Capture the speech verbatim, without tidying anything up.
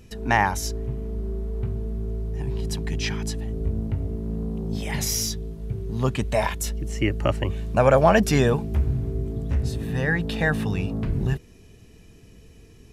mass. And we can get some good shots of it. Yes. Look at that. You can see it puffing. Now what I want to do is very carefully lift